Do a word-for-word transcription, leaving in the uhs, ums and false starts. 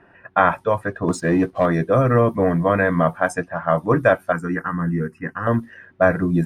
اهداف توسعه پایدار را به عنوان مبحث تحول در فضای عملیاتی امن بر روی